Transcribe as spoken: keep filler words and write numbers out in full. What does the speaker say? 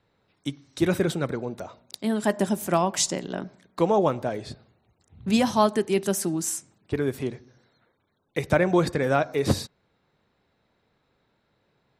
Y quiero haceros una pregunta. Ich möchte euch eine Frage stellen. ¿Cómo aguantáis? Wie haltet ihr das aus? Quiero decir, estar en vuestra edad es